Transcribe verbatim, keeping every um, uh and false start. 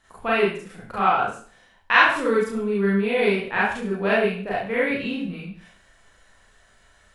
quite a different cause. Afterwards, when we were married, after the wedding, that very evening,